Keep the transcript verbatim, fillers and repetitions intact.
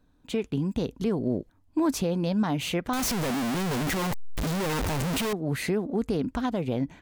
之 零点六五。目前年满十八岁的老年人中，已有百分之五十五点八的人